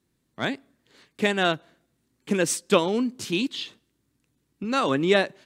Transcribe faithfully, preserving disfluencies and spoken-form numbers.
right? Can a, can a stone teach? No, and yet